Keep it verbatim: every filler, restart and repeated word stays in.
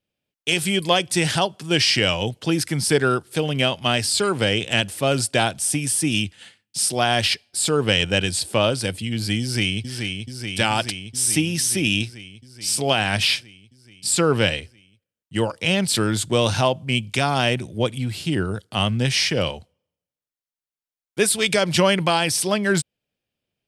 If you'd like to help the show, please consider filling out my survey at fuzz.cc slash survey. That is fuzz, F U Z Z, Z, Z, dot cc slash survey. Your answers will help me guide what you hear on this show. This week, I'm joined by Slingers